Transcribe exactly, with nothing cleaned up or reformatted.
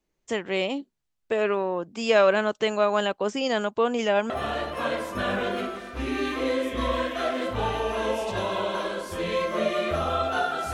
Cerré, pero di ahora no tengo agua en la cocina, no puedo ni lavarme.